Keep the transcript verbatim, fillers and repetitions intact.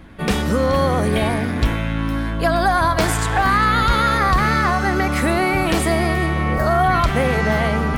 Oh yeah, your love is driving me crazy. Oh baby.